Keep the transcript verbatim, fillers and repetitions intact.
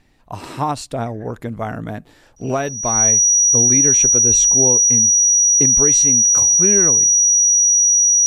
a hostile work environment led by the leadership of this school in embracing clearly